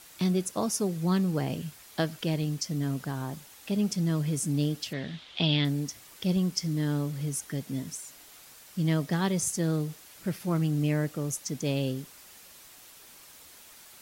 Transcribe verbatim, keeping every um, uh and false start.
And it's also one way of getting to know God, getting to know His nature and getting to know His goodness. You know, God is still performing miracles today.